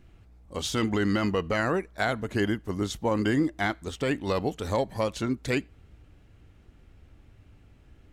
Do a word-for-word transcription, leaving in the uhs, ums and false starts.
Assemblymember Barrett advocated for this funding at the state level to help Hudson take